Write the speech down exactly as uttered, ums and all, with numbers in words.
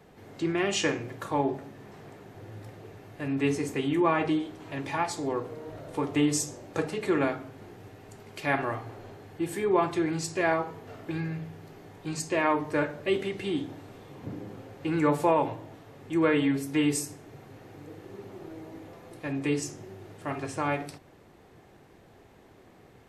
dimension code, and this is the U I D and password for this particular camera. If you want to install in, install the app in your phone, you will use this and this from the side.